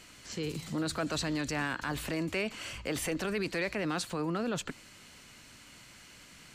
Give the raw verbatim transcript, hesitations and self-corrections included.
Sí, unos cuantos años ya al frente. El centro de Vitoria, que además fue uno de los